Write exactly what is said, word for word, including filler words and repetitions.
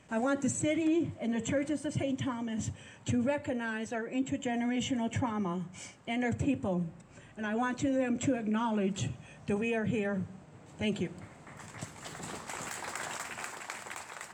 I want the city and the churches of Saint Thomas to recognize our intergenerational trauma and our people. And I want them to acknowledge that we are here. Thank you.